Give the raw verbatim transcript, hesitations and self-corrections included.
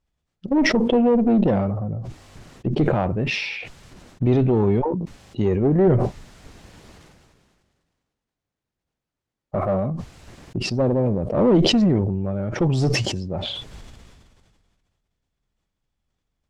Ama çok da zor değil yani hala. İki kardeş. Biri doğuyor, diğeri ölüyor. Aha. İkizlerden zaten. Ama ikiz gibi bunlar ya. Çok zıt ikizler.